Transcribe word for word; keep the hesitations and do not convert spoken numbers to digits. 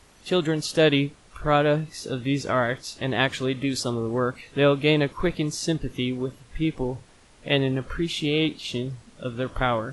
children study products of these arts and actually do some of the work, they'll gain a quickened sympathy with the people and an appreciation of their power.